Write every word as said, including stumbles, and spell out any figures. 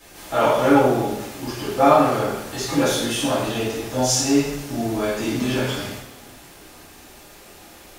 Alors, là où, où je te parle, est-ce que la solution a déjà été pensée ou a été déjà créée?